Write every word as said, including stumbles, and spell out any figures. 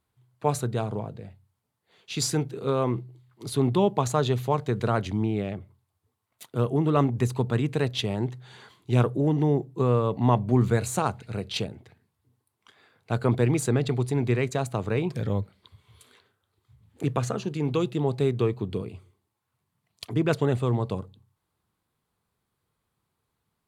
poate să dea roade. Și sunt, uh, sunt două pasaje foarte dragi mie. Uh, unul l-am descoperit recent, iar unul uh, m-a bulversat recent. Dacă îmi permiți să mergem puțin în direcția asta, vrei? Te rog. E pasajul din doi Timotei doi cu doi. Biblia spune în felul următor.